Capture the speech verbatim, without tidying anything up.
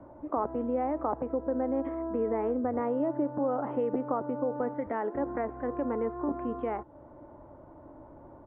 Copy लिया है, copy के ऊपर मैंने डिज़ाइन बनाई है, फिर हेवी कॉपी को ऊपर से डालकर प्रेस करके मैंने उसको खींचा है।